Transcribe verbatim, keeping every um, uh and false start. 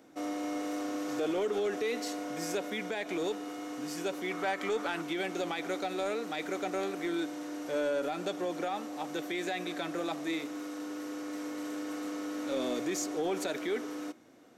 The load voltage, this is a feedback loop. This is the feedback loop and given to the microcontroller. Microcontroller will uh, run the program of the phase angle control of the uh, this whole circuit.